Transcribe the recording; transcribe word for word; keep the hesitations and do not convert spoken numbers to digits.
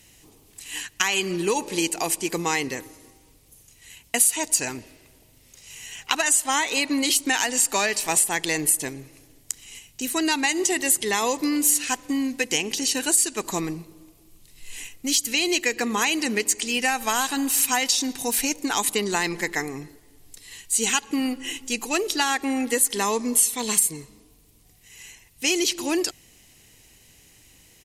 Ein Loblied auf die Gemeinde. Es hätte. Aber es war eben nicht mehr alles Gold, was da glänzte. Die Fundamente des Glaubens hatten bedenkliche Risse bekommen. Nicht wenige Gemeindemitglieder waren falschen Propheten auf den Leim gegangen. Sie hatten die Grundlagen des Glaubens verlassen. Wenig Grund